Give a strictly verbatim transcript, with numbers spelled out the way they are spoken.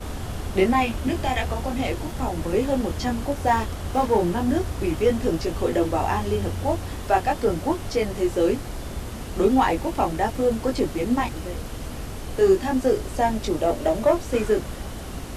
Đến nay, nước ta đã có quan hệ quốc phòng với hơn một trăm quốc gia, bao gồm năm nước ủy viên Thường trực Hội đồng Bảo an Liên Hợp Quốc và các cường quốc trên thế giới. Đối ngoại quốc phòng đa phương có chuyển biến mạnh từ tham dự sang chủ động đóng góp xây dựng.